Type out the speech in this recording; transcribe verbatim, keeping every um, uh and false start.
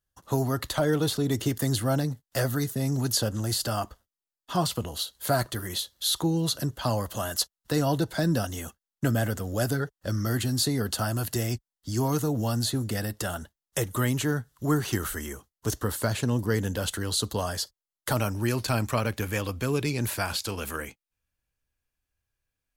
who work tirelessly to keep things running, everything would suddenly stop. Hospitals, factories, schools, and power plants, they all depend on you. No matter the weather, emergency, or time of day, you're the ones who get it done. At Grainger, we're here for you with professional-grade industrial supplies. Count on real-time product availability and fast delivery.